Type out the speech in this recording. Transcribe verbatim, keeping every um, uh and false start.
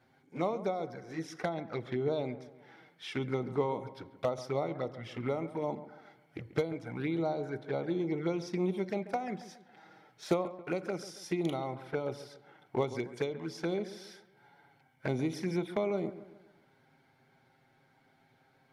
No doubt that this kind of event should not go to pass by, but we should learn from, repent, and realize that we are living in very significant times. So let us see now first what the table says, and this is the following.